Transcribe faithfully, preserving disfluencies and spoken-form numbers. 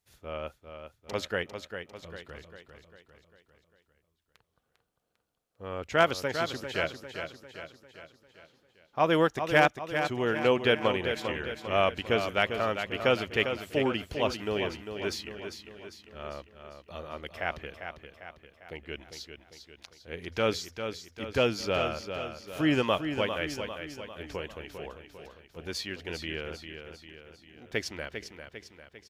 Uh, uh, that was great. That was great. That was great. That was great. Uh, Travis, thanks for super chat. How they work the cap to where no dead money next year uh, because of that con because of taking forty plus million this year uh, on, on the cap hit. Thank goodness. It does it does it does uh, free them up quite nicely in twenty twenty-four. But this year's going to be a take some nap. Take some nap. Take some nap.